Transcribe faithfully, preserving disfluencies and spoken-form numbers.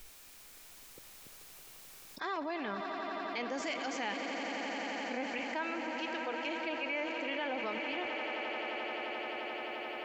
Ah, bueno. Entonces, o sea, refrescame un poquito, ¿por qué es que él quería destruir a los vampiros?